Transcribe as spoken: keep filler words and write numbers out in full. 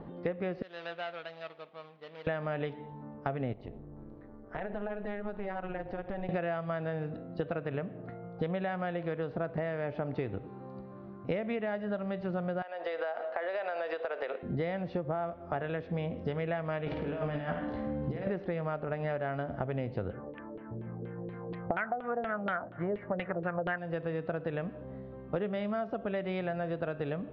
K P S C ലളിത തുടങ്ങിയവർക്കൊപ്പം ജമീല മാലിക് അഭിനയിച്ചു. ആയിരത്തി തൊള്ളായിരത്തി എഴുപത്തി ആറിലെ ചോറ്റാനിക്കര അമ്മ എന്ന ചിത്രത്തിലും ജമീല മാലിക് ഒരു ശ്രദ്ധേയ വേഷം ചെയ്തു. എ ബി രാജ് നിർമ്മിച്ച് സംവിധാനം ചെയ്ത കഴുകൻ എന്ന ചിത്രത്തിൽ ജയൻ, ശുഭ, വരലക്ഷ്മി, ജമീല മാലിക്, ഫിലോമിന, ജയതി ശ്രീകുമാർ തുടങ്ങിയവരാണ് അഭിനയിച്ചത്. പാണ്ഡവപുരം എന്ന ജി എസ് പണിക്കർ സംവിധാനം ചെയ്ത ചിത്രത്തിലും ഒരു മെയ് മാസ പുലരിയിൽ എന്ന ചിത്രത്തിലും